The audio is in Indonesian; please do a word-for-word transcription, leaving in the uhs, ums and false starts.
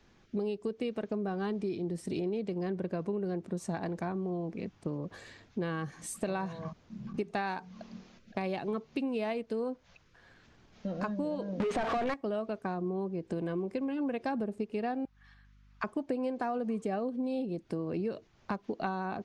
mengikuti perkembangan di industri ini dengan bergabung dengan perusahaan kamu gitu. Nah, setelah oh. kita kayak ngeping ya itu, aku bisa connect loh ke kamu gitu. Nah, mungkin mereka berpikiran, aku pengen tahu lebih jauh nih gitu. Yuk, aku uh,